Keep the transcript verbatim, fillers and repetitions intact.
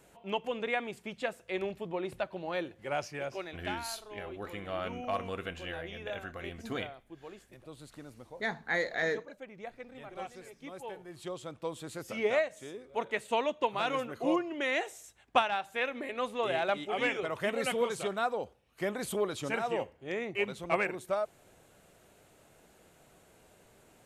no pondría mis fichas en un futbolista como él. Gracias. Con el who's you know, working on automotive engineering and everybody in between. Entonces, ¿quién es mejor? Yeah, I, I, Yo preferiría a Henry Martin en el equipo. No es tendencioso entonces esa. Sí es, ¿sí? Porque solo tomaron un mes para hacer menos lo de y, Alan y, Pulido. A ver, pero Henry estuvo cosa. lesionado. Henry estuvo lesionado. Sergio, eh, por eso no a ver, pudo estar.